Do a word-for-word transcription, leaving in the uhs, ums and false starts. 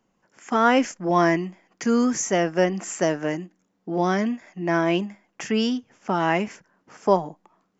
five one two seven seven one nine three five four